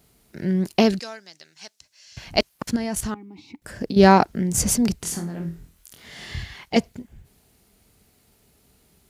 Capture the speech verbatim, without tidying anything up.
ev görmedim. Hep etrafına ya sarmaşık ya sesim gitti sanırım. Et,